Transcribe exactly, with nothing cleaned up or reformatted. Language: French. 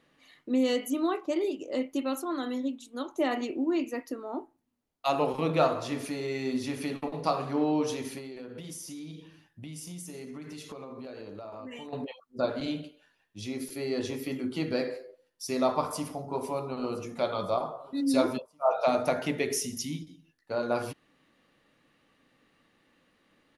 Mais euh, dis-moi, quel est... euh, t'es parti en Amérique du Nord, t'es allé où exactement? Alors regarde, j'ai fait, j'ai fait l'Ontario, j'ai fait euh, B C. B C, c'est British Columbia, euh, la Ouais. Colombie-Britannique. J'ai fait, j'ai fait le Québec, c'est la partie francophone euh, du Canada. Ça Mhm. veut dire t'as, t'as Québec City, t'as la ville